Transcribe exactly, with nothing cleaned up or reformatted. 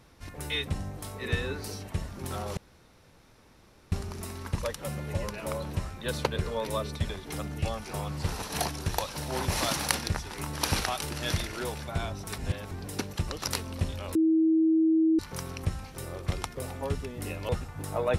It it is. Um, like hunting the farm pond. Yesterday, well, the last two days we hunted the farm ponds. What, forty-five minutes of hot and heavy, real fast, and then most of it, you know. Uh, I just put hardly any. Yeah, I like.